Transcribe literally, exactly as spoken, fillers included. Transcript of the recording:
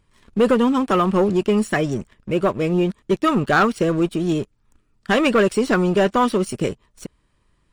美國總統特朗普已經誓言，美國永遠亦都唔搞社會主義。喺美國歷史上面嘅多數時期，